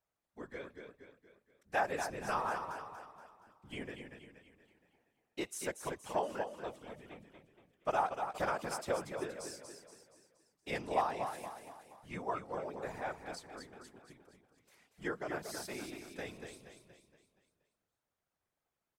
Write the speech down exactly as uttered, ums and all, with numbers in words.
We're good. That is not unity. It's a component of unity. But I, can I just tell you this? In life, you are going to have disagreements with people. You're going to see things